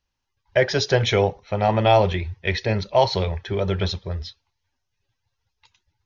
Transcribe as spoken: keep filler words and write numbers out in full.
Existential phenomenology extends also to other disciplines.